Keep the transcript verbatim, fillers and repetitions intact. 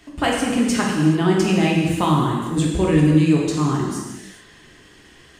A place in Kentucky in nineteen eighty-five was reported in the New York Times.